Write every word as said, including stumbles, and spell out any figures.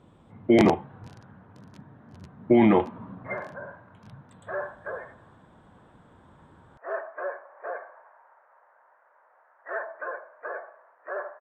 uno, uno.